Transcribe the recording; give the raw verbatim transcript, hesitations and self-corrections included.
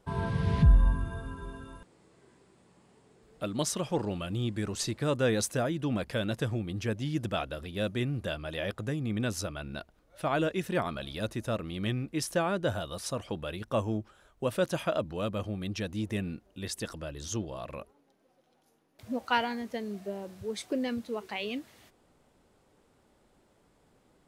المسرح الروماني بروسيكادا يستعيد مكانته من جديد بعد غياب دام لعقدين من الزمن، فعلى إثر عمليات ترميم استعاد هذا الصرح بريقه وفتح أبوابه من جديد لاستقبال الزوار. مقارنة بوش كنا متوقعين،